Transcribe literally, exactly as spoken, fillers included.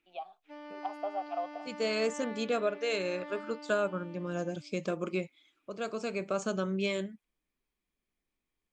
y ya, hasta sacar otra. Sí, te debes sentir aparte re frustrada con el tema de la tarjeta, porque otra cosa que pasa también